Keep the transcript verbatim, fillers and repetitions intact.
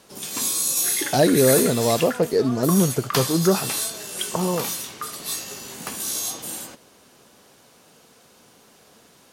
ايوه ايوه، انا بعرفك المعلومه، انت كنت هتقول زحل. اه.